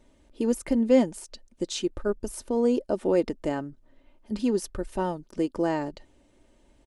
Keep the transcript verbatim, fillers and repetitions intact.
He was convinced that she purposefully avoided them, and he was profoundly glad.